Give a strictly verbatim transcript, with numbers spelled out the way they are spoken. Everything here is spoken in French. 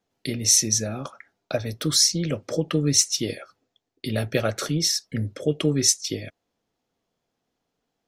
Et les césars avaient aussi leur protovestiaire, et l'impératrice une protovestiaire.